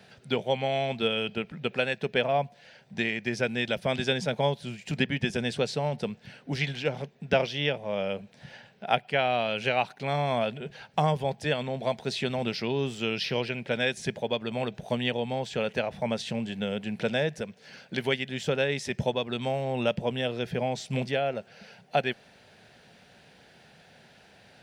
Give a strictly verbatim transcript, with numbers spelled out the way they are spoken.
de romans, de, de, de planète opéra des, des années, de la fin des années cinquante, tout début des années soixante, où Gilles Dargir, euh, aka Gérard Klein, a inventé un nombre impressionnant de choses. Chirurgienne planète, c'est probablement le premier roman sur la terraformation d'une, d'une planète. Les Voyées du Soleil, c'est probablement la première référence mondiale à des